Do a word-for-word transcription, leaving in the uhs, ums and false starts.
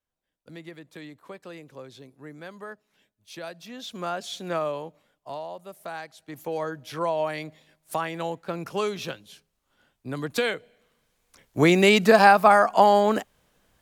Let me give it to you quickly in closing. Remember, judges must know all the facts before drawing final conclusions. Number two, we need to have our own